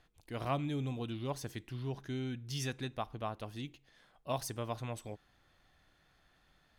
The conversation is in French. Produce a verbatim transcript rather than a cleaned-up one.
que ramené au nombre de joueurs, ça fait toujours que dix athlètes par préparateur physique. Or, c'est pas forcément ce qu'on...